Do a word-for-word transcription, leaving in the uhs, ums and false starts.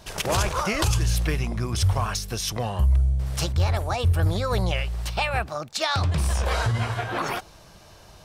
Why did the spitting goose cross the swamp? To get away from you and your terrible jokes.